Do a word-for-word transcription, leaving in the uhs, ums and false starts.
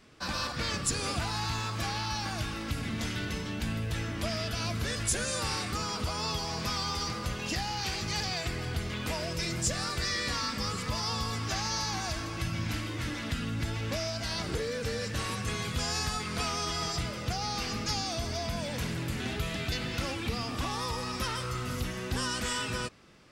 I've been to heaven, but I've been to Oklahoma. Yeah, yeah. Won't they tell me I was born there? But I really don't remember. No, no. In Oklahoma, I never.